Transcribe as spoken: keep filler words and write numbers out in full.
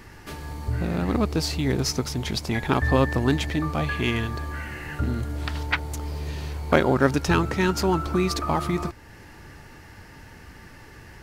Uh, what about this here? This looks interesting. I cannot pull out the linchpin by hand. Hmm. By order of the town council, I'm pleased to offer you the